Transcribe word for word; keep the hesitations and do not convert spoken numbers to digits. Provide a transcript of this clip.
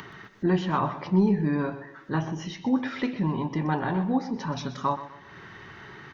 Löcher auf Kniehöhe lassen sich gut flicken, indem man eine Hosentasche drauf